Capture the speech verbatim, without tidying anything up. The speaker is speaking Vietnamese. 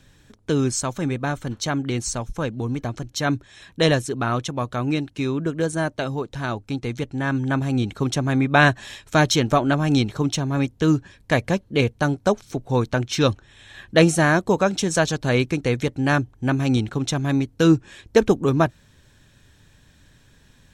từ sáu phẩy mười ba phần trăm đến sáu phẩy bốn mươi tám phần trăm. Đây là dự báo trong báo cáo nghiên cứu được đưa ra tại Hội thảo Kinh tế Việt Nam năm hai không hai ba và triển vọng năm hai không hai tư, cải cách để tăng tốc phục hồi tăng trưởng. Đánh giá của các chuyên gia cho thấy kinh tế Việt Nam năm hai không hai tư tiếp tục đối mặt